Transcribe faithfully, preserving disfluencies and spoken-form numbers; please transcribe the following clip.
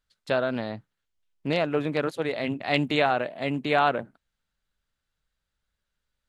चरण है। नहीं, अल्लू अर्जुन कह रहा हूँ, sorry, N T R, N T R.